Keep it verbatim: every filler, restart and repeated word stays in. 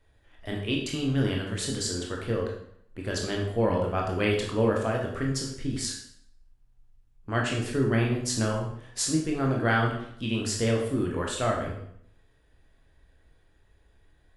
and eighteen million of her citizens were killed, because men quarreled about the way to glorify the Prince of Peace. Marching through rain and snow, sleeping on the ground, eating stale food, or starving.